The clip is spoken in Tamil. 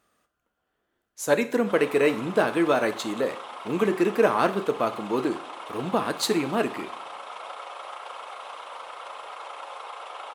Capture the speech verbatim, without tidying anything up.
சரித்திரம் படைக்கிற இந்த அகழ்வாராய்ச்சியில உங்களுக்கு இருக்கிற ஆர்வத்தை பார்க்கும்போது ரொம்ப ஆச்சரியமா இருக்கு.